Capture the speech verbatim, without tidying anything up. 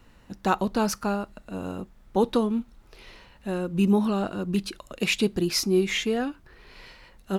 Tá otázka potom by mohla byť ešte prísnejšia,